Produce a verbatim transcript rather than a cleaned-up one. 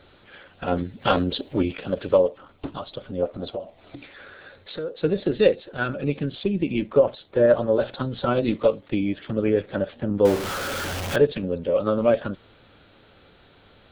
Um, and we kind of develop our stuff in the open as well. So, so this is it, um, and you can see that you've got there on the left-hand side, you've got the familiar kind of thimble editing window, and on the right-hand